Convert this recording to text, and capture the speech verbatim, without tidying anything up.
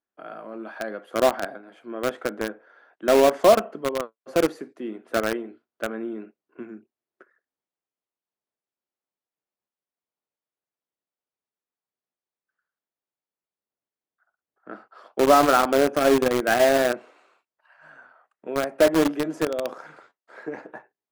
آه، ولا حاجة بصراحة يعني عشان ما بقاش كداب. لو وفرت ببقى صارف ستين سبعين تمانين. وبعمل عمليات أيضا يا جدعان، ومحتاج للجنس الآخر.